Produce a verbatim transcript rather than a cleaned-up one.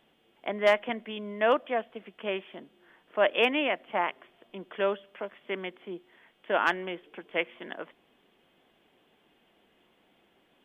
and there can be no justification for any attacks in close proximity to UNMISS protection of